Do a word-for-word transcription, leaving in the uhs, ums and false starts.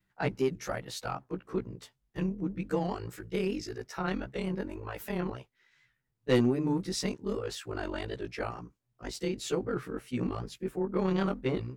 I did try to stop, but couldn't, and would be gone for days at a time, abandoning my family. Then we moved to Saint Louis when I landed a job. I stayed sober for a few months before going on a binge